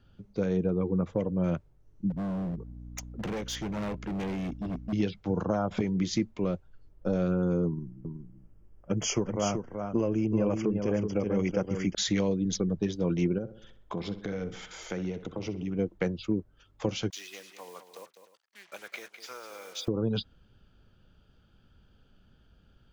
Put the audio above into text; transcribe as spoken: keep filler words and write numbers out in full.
era d'alguna forma reaccionar al primer i, i esborrar, fer invisible, eh, ensorrar, ensorrar la línia, la, la frontera la entre realitat i ficció dins del mateix del llibre, cosa que feia que fos un llibre, penso, força exigent pel lector. En aquest, eh, segurament